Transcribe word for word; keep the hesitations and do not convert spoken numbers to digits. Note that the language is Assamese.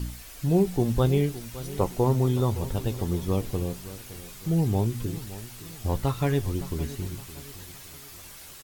মোৰ কোম্পানীৰ ষ্টকৰ মূল্য হঠাতে কমি যোৱাৰ ফলত মোৰ মনটো হতাশাৰে ভৰি পৰিছিল।